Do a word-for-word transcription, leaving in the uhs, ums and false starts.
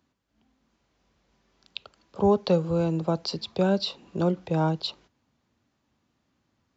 про тв двадцать пять ноль пять